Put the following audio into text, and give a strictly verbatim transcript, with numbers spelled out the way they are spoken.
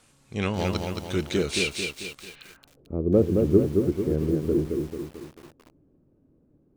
You know, all, you know, the, all the good, good gifts. gifts. Uh, the message of Christianity